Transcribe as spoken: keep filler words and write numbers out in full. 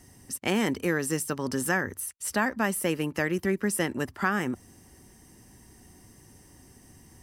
and irresistible desserts. Start by saving thirty-three percent with Prime